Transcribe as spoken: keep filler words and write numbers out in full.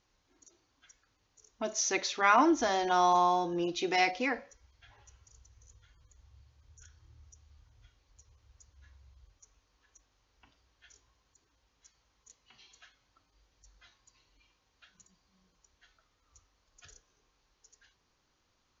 with six rounds, and I'll meet you back here.